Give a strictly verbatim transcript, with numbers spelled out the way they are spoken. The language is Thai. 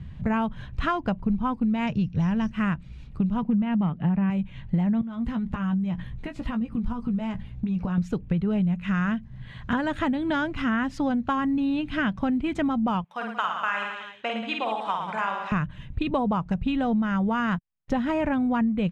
เราเท่ากับคุณพ่อคุณแม่อีกแล้วล่ะค่ะคุณพ่อคุณแม่บอกอะไรแล้วน้องๆทำตามเนี่ยก็จะทำให้คุณพ่อคุณแม่มีความสุขไปด้วยนะคะเอาละค่ะน้องๆค่ะส่วนตอนนี้ค่ะคนที่จะมาบอกคนต่อไปเป็นพี่โบของเราค่ะพี่โบบอกกับพี่โลมาว่าจะให้รางวัลเด็ก